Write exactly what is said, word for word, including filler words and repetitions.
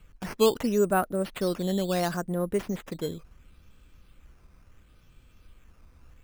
I spoke to you about those children in a way I had no business to do.